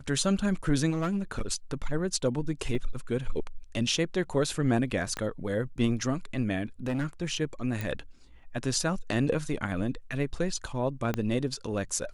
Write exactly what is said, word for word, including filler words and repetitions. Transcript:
After some time cruising along the coast, the pirates doubled the Cape of Good Hope and shaped their course for Madagascar, where, being drunk and mad, they knocked their ship on the head, at the south end of the island, at a place called by the natives Alexa.